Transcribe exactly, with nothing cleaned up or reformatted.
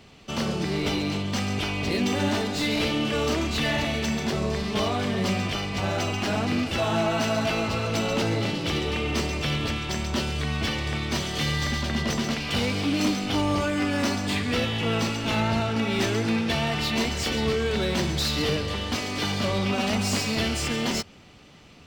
In the jingle jangle morning, I'll come following you. Take me for a trip upon your magic swirling ship. All my senses